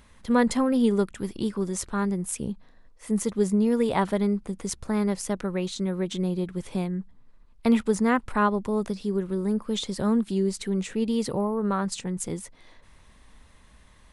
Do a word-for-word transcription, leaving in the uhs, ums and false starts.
To Montoni he looked with equal despondency, since it was nearly evident that this plan of separation originated with him, and it was not probable that he would relinquish his own views to entreaties or remonstrances